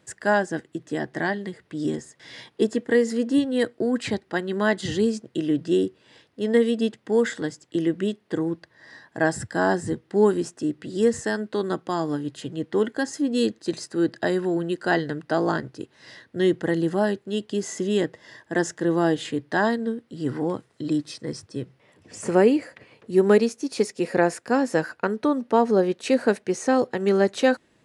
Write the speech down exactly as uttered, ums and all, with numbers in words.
сказов и театральных пьес. Эти произведения учат понимать жизнь и людей, ненавидеть пошлость и любить труд. Рассказы, повести и пьесы Антона Павловича не только свидетельствуют о его уникальном таланте, но и проливают некий свет, раскрывающий тайну его личности. В своих юмористических рассказах Антон Павлович Чехов писал о мелочах